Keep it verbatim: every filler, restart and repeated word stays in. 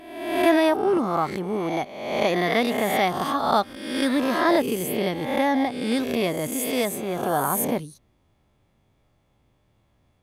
كما يقول الراقبون فإن ذلك سيتحقق في ظل حالة الاستلام التام للقيادات السياسية والعسكرية.